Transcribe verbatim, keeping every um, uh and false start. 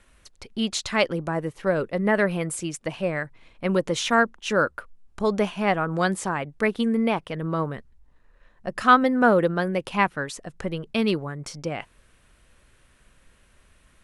each tightly by the throat. Another hand seized the hair, and with a sharp jerk, pulled the head on one side, breaking the neck in a moment. A common mode among the Kaffirs of putting anyone to death.